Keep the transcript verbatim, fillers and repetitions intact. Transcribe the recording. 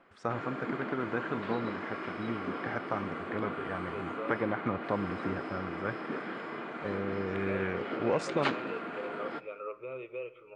نفسها، فأنت كده، كده داخل ضامن الحتّة دي، وكحتّة عند الرجالة ب يعني بنحتاج إن إحنا نتطمن فيها، فاهم إزاي؟ آآ وأصلًا يعني يعني ربنا بيبارك في الم